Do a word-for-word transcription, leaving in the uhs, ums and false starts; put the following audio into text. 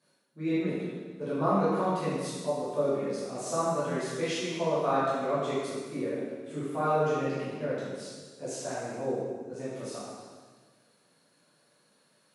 We admit that among the contents of the phobias are some that are especially qualified to be objects of fear through phylogenetic inheritance, as Stanley Hall has emphasized.